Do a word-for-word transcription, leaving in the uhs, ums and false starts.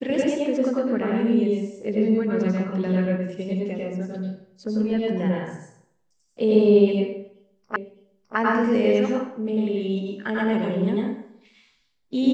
Reciente, es contemporáneo y es, es muy bueno, o sea, como que las repeticiones que hacen son, son muy atinadas. Eh, Antes de eso me leí Ana Karenina y